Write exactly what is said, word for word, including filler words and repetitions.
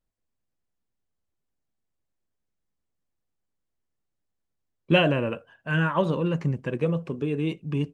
لا لا لا لا، انا عاوز اقول لك ان الترجمه الطبيه دي